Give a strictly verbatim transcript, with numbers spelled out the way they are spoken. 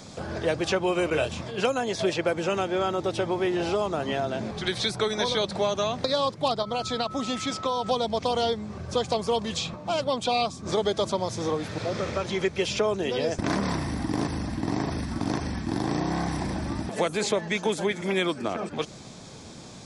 Jakby trzeba było wybrać. Żona nie słyszy, bo jakby żona była, no to trzeba było wiedzieć, że żona, nie, ale... Czyli wszystko inne się odkłada? Ja odkładam, raczej na później wszystko, wolę motorem coś tam zrobić, a jak mam czas, zrobię to, co mam sobie zrobić. Motor bardziej wypieszczony, nie? Jest... Władysław Bigus, wójt gminy Rudna.